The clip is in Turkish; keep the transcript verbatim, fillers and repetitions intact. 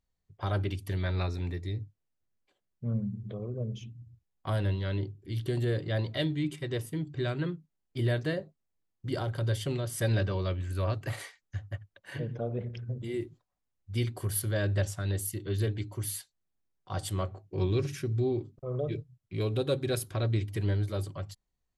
Para biriktirmen lazım dedi. Hmm, doğru demiş. Aynen yani ilk önce yani en büyük hedefim planım ileride bir arkadaşımla senle de olabilir Zuhat. E tabii. Bir dil kursu veya dershanesi özel bir kurs açmak olur. Şu bu Olur. yolda da biraz para biriktirmemiz lazım.